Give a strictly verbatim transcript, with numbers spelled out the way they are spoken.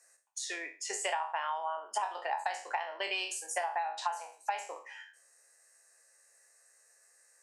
to to set up our um, to have a look at our Facebook analytics and set up our advertising for Facebook.